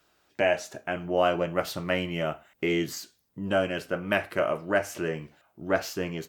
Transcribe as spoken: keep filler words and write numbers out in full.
best, and why when WrestleMania is known as the Mecca of wrestling, wrestling is